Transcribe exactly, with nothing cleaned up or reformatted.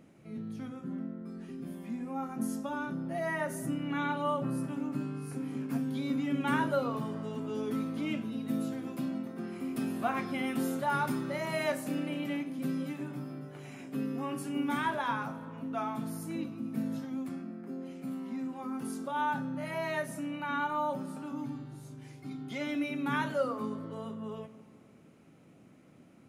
True, if you want spotless and I always lose, I give you my love, lover, you give me the truth. If I can't stop this, neither can you. And once in my life, I'm gonna see the truth. If you want spotless and I always lose, you give me my love, lover.